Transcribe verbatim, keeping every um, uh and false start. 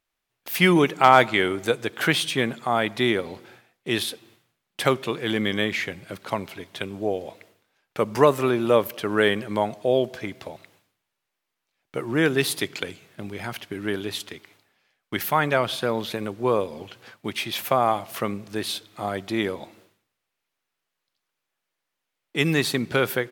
Few would argue that the Christian ideal is total elimination of conflict and war, for brotherly love to reign among all people. But realistically, and we have to be realistic, we find ourselves in a world which is far from this ideal. In this imperfect